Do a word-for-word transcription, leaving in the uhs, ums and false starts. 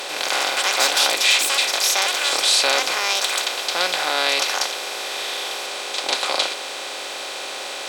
unhide sheet. So sub unhide. We'll call it